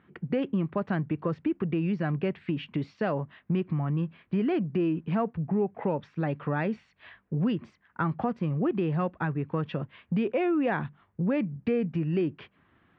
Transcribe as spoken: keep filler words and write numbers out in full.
dey important because people dey use am get fish to sell make money. The lake dey help grow crops like rice, wheat and cotton wey dey help agriculture. The area wey dey the lake